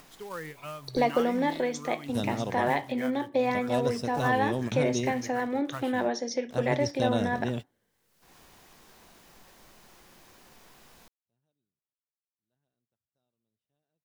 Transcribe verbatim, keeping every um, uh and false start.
La columna resta encastada en una peana abultavada que descansa damunt una base circular esglaonada.